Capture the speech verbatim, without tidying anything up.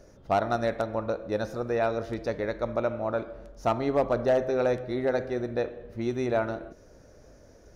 ഭരണ നേട്ടം കൊണ്ട് ജനശ്രദ്ധയാകർഷിച്ച കിഴക്കമ്പലം മോഡൽ സമീപ പഞ്ചായത്തുകളെ കീഴടക്കിയതിൻ്റെ ഭീതിയിലാണ്